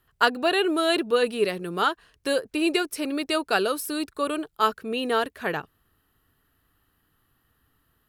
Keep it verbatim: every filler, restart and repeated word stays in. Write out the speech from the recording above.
اکبرن مٲرۍ بٲغی رہنما تہٕ تہنٛدٮ۪و ژھنمٕتٮ۪و کلو سۭتۍ کوٚرُن اکھ مینار کھڑا۔